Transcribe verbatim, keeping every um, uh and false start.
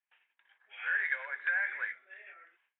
There you go, exactly.